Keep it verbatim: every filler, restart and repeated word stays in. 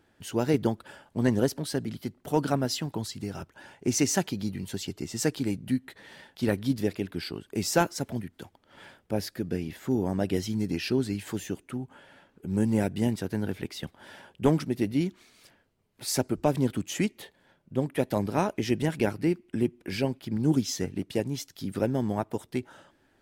soirée. Donc, on a une responsabilité de programmation considérable. Et c'est ça qui guide une société. C'est ça qui l'éduque, qui la guide vers quelque chose. Et ça, ça prend du temps. Parce que, ben, il faut emmagasiner des choses et il faut surtout mener à bien une certaine réflexion. Donc, je m'étais dit, ça peut pas venir tout de suite. Donc, tu attendras. Et j'ai bien regardé les gens qui me nourrissaient, les pianistes qui vraiment m'ont apporté